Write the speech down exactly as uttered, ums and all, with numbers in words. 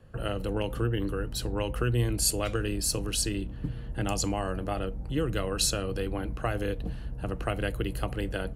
of the Royal Caribbean Group. So Royal Caribbean, Celebrity, Silversea, and Azamara. And about a year ago or so, they went private, have a private equity company that